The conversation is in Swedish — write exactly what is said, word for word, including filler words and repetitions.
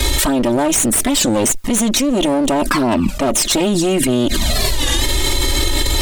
Find a licensed specialist. Visit Juvederm dot com. That's J U V